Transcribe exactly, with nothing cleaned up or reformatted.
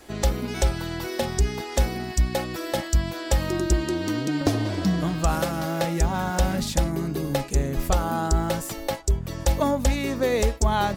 Vai achando que é fácil conviver com a